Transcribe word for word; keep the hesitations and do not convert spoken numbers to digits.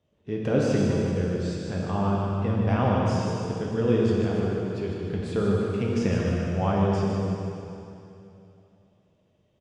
It does seem like there's an odd imbalance. If it really is an effort to conserve king salmon, why isn't